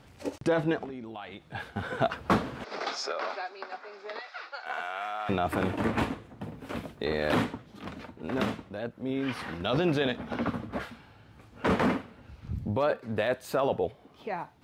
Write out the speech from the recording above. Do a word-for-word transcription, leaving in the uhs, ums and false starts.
Definitely light. So. Does that mean nothing's in it? uh, nothing. Yeah. No, that means nothing's in it. But that's sellable. Yeah.